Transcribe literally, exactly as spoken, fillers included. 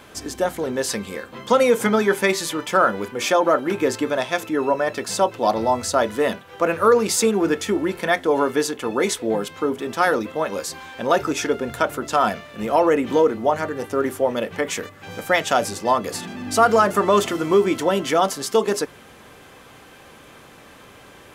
is definitely missing here. Plenty of familiar faces return, with Michelle Rodriguez given a heftier romantic subplot alongside Vin, but an early scene where the two reconnect over a visit to Race Wars proved entirely pointless, and likely should have been cut for time in the already bloated one hundred thirty-four minute picture, the franchise's longest. Sidelined for most of the movie, Dwayne Johnson still gets a